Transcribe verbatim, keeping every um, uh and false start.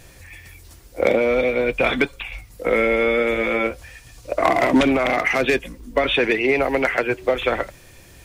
أه تعبت. أه عملنا حاجات برشا باهيين، عملنا حاجات برشا